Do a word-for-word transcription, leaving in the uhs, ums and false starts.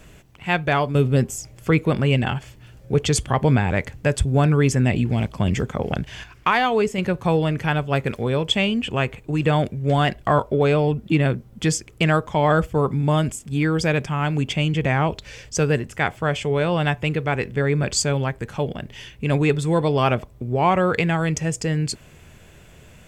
have bowel movements frequently enough, which is problematic. That's one reason that you want to cleanse your colon. I always think of colon kind of like an oil change. Like we don't want our oil, you know, just in our car for months, years at a time. We change it out so that it's got fresh oil. And I think about it very much so like the colon. You know, we absorb a lot of water in our intestines.